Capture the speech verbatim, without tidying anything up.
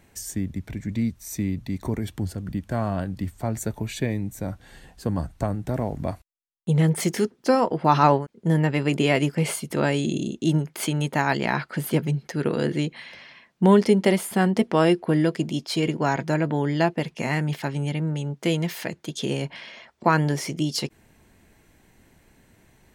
di pregiudizi, di corresponsabilità, di falsa coscienza, insomma tanta roba. Innanzitutto, wow, non avevo idea di questi tuoi inizi in Italia così avventurosi. Molto interessante poi quello che dici riguardo alla bolla, perché mi fa venire in mente in effetti che quando si dice